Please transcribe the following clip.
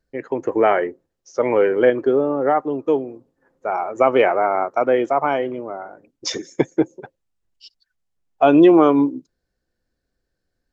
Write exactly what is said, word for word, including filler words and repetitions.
nhưng không thuộc lời, xong rồi lên cứ rap lung tung, giả ra vẻ là ta đây rap hay nhưng mà à, nhưng mà